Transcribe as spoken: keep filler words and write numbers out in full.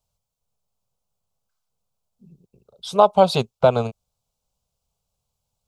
수납할 수 있다는